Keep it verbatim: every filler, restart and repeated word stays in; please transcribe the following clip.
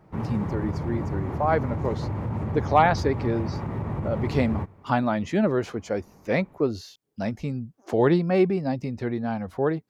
nineteen thirty-three, thirty-five, and of course, the classic is uh, became Heinlein's Universe, which I think was nineteen forty, maybe nineteen thirty-nine or forty.